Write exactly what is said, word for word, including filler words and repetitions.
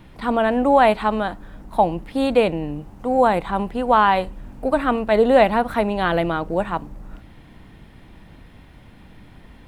ทำอันนั้นด้วยทำของพี่เด่นด้วยทำพี่วายกูก็ทำไปเรื่อยๆถ้าใครมีงานอะไรมากูก็ทำ